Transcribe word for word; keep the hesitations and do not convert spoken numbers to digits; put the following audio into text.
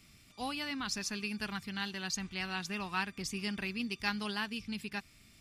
Hoy además es el Día Internacional de las Empleadas del Hogar, que siguen reivindicando la dignificación